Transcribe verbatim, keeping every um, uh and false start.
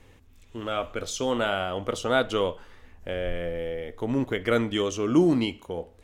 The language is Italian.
una persona, un personaggio eh, comunque grandioso, l'unico